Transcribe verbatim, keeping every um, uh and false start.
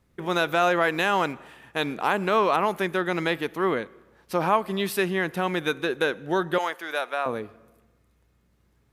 people in that valley right now, and, and I know, I don't think they're going to make it through it. So how can you sit here and tell me that, that, that we're going through that valley?